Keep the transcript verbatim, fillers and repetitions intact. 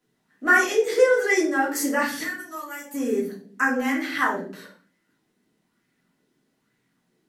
Mae unrhyw ddraenog sydd allan yng ngolau dydd angen help.